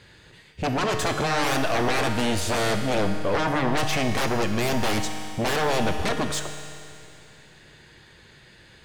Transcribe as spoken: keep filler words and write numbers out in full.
He really took on a lot of these, uh, you know, overreaching government mandates, not only in the public school,